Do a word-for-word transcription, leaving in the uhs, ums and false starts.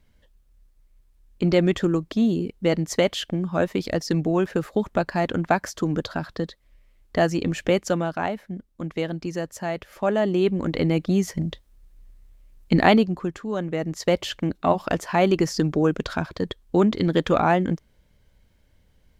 In der Mythologie werden Zwetschgen häufig als Symbol für Fruchtbarkeit und Wachstum betrachtet, da sie im Spätsommer reifen und während dieser Zeit voller Leben und Energie sind. In einigen Kulturen werden Zwetschgen auch als heiliges Symbol betrachtet und in Ritualen und